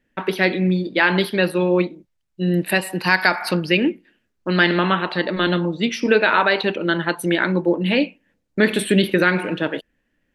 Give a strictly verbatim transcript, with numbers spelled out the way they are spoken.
habe ich halt irgendwie ja nicht mehr so einen festen Tag gehabt zum Singen. Und meine Mama hat halt immer in der Musikschule gearbeitet und dann hat sie mir angeboten, hey, möchtest du nicht Gesangsunterricht?